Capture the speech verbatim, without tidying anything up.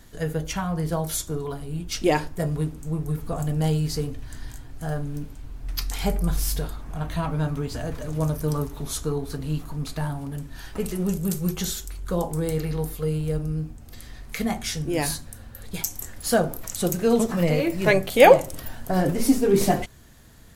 If a child is of school age, yeah. then we, we, we've got an amazing um, headmaster, and I can't remember, he's at one of the local schools, and he comes down, and it, we, we, we've just got really lovely um, connections. Yeah. Yeah. So, so the girls coming in. You Thank know, you. Yeah. Uh, this is the reception.